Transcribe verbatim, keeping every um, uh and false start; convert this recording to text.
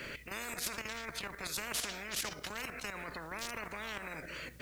and to the earth your possession, you shall break them with a rod of iron, and